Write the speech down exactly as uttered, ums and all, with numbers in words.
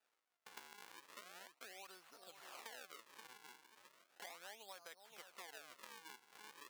Orders of going all the way back to the photo.